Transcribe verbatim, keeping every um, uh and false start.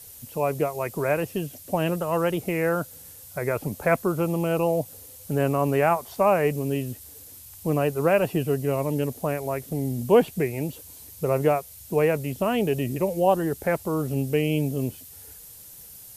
So I've got like radishes planted already here. I got some peppers in the middle. And then on the outside, when these, when I, the radishes are gone, I'm gonna plant like some bush beans. But I've got, the way I've designed it is you don't water your peppers and beans and